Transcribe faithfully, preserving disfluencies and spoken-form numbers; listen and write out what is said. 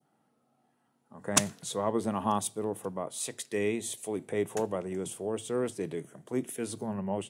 Okay, so I was in a hospital for about six days, fully paid for by the U S Forest Service. They did a complete physical and emotional